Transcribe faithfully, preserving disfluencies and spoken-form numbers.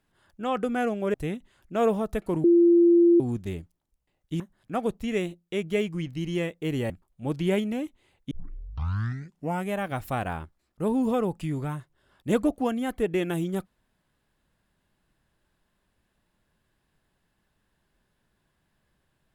no ndume rũng'ũrĩte no rũhote kũruga thĩ, no gũtirĩ ĩngĩaiguithirie ĩrĩa mũthia-inĩ wageraga bara, rũhuho rũkiuga nĩ ngũkuonia atĩ ndĩna hinya